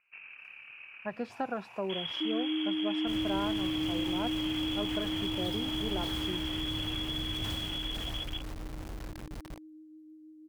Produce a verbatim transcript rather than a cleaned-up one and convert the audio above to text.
Aquesta restauració es va centrar en els teulats, el presbiteri i l'absis.